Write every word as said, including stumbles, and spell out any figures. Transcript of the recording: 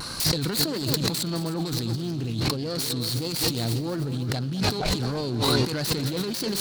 El resto del equipo son homólogos de Jean Grey, Colossus, Bestia, Wolverine, Gambito y Rogue, pero hasta el día de hoy se les